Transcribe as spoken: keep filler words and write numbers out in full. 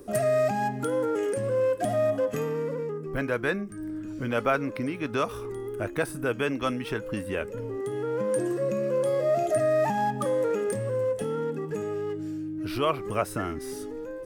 Ben da ben, un abaden kinige doch, a kasse da ben gant Michel Priziap. Georges Brassens.